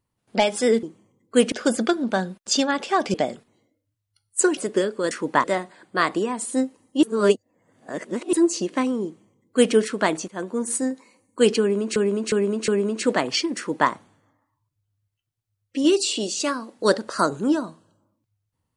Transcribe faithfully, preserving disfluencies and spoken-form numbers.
来自《贵州兔子蹦蹦、青蛙跳跳》本，作自德国出版的马蒂亚斯·约诺呃和曾琦翻译，贵州出版集团公司、贵州人民州人民州人民州人民出版社出版。别取笑我的朋友。